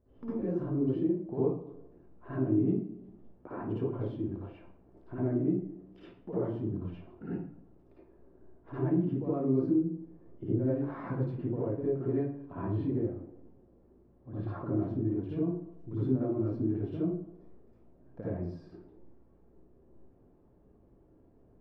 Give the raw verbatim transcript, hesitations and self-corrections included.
꿈에 사는 것이 곧 하나님이 만족할 수 있는 거죠. 하나님이 기뻐할 수 있는 거죠. 하나님 기뻐하는 것은 인간이 다같이 기뻐할 때 그게 안식이에요. 어제 잠깐 말씀드렸죠? 무슨 단어 말씀드렸죠? 댄스.